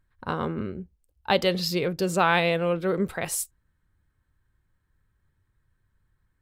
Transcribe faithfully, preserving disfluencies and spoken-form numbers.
um, identity of design or to impress